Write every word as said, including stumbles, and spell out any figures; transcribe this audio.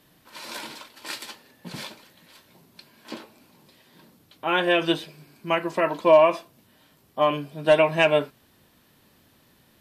I have this microfiber cloth um, since I don't have a